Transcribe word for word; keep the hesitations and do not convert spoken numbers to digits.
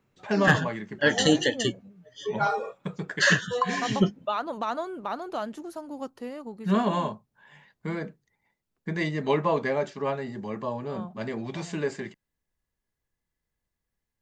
팔만 원 막 이렇게 팔고. ठीक है ठीक. 만 원, 만 원, 만 원도 안 주고 산 것 같아 거기서. 어, 그 근데 이제 멀바우 내가 주로 하는 이제 멀바우는 어. 만약 우드 슬랫을 이렇게